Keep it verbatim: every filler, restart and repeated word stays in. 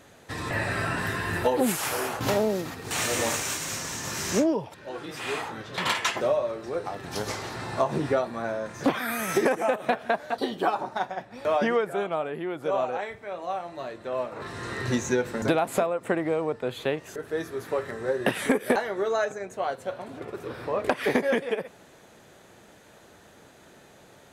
Oh. Oh. Oh. Oh, he's different. Dog, what? Oh, he got my ass. he got my, he got my dog, He, he was got, in on it. He was dog, in on it. I ain't gonna lie. I'm like, dog. He's different. Did I sell it pretty good with the shakes? Your face was fucking ready. I didn't realize it until I took. I'm like, what the fuck?